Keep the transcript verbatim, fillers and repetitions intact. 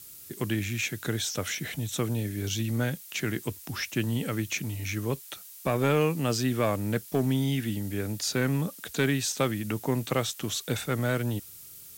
od Ježíše Krista všichni, co v něj věříme, čili odpuštění a věčný život, Pavel nazývá nepomíjivým věncem, který staví do kontrastu s efemérní